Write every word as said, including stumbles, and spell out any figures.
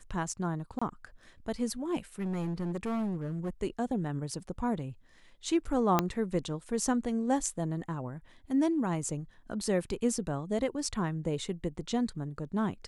past nine o'clock, but his wife remained in the drawing-room with the other members of the party. She prolonged her vigil for something less than an hour, and then rising, observed to Isabel that it was time they should bid the gentlemen good night.